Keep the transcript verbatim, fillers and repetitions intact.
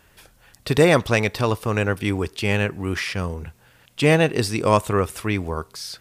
Today I'm playing a telephone interview with Janet Ruchon. Janet is the author of three works: